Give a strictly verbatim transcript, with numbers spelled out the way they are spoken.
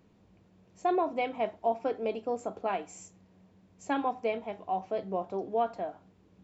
some of them have offered medical supplies some of them have offered bottled water